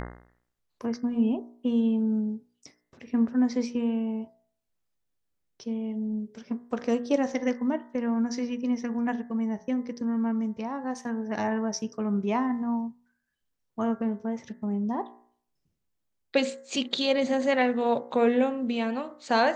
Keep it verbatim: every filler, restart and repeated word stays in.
Pues muy bien. Y, mm, por ejemplo, no sé si... Que, mm, por ejemplo, porque hoy quiero hacer de comer, pero no sé si tienes alguna recomendación que tú normalmente hagas, algo, algo así colombiano o algo que me puedes recomendar. Pues si quieres hacer algo colombiano, ¿sabes?